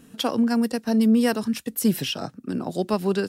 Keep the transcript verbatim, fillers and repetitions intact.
Der Umgang mit der Pandemie ja doch ein spezifischer. In Europa wurde